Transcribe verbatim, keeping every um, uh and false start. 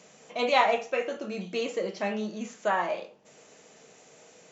and they are expected to be based at the Changi East side